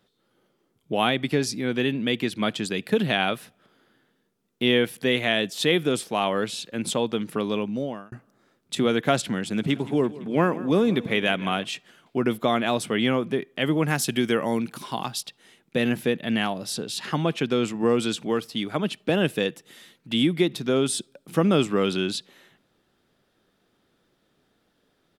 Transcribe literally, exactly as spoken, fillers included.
Why? Because, you know, they didn't make as much as they could have if they had saved those flowers and sold them for a little more to other customers. And the people who were, weren't willing to pay that much would have gone elsewhere. You know, the, everyone has to do their own cost-benefit analysis. How much are those roses worth to you? How much benefit do you get to those from those roses